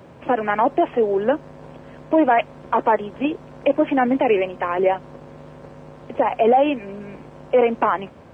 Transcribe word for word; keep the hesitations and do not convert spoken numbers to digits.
fare una notte a Seoul, poi vai a Parigi e poi finalmente arriva in Italia. Cioè, e lei mh, era in panico.